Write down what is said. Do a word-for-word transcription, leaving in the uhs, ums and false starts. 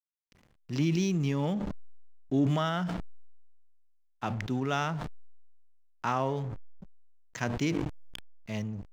Lily Neo, Umar Abdullah Al Khatib and